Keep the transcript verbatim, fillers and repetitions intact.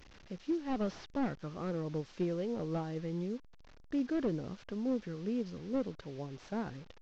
If you have a spark of honorable feeling alive in you, be good enough to move your leaves a little to one side.